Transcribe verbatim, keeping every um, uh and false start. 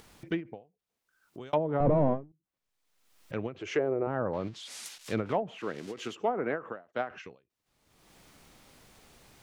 people, we all got on and went to Shannon, Ireland in a Gulfstream, which is quite an aircraft, actually.